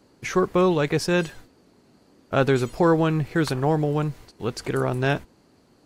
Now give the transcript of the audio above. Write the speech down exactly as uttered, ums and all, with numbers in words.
short bow, like I said. Uh, there's a poor one, here's a normal one. Let's get her on that.